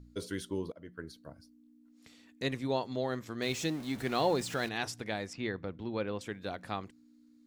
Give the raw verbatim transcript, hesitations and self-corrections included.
those three schools, I'd be pretty surprised. And if you want more information, you can always try and ask the guys here, but blue white illustrated dot com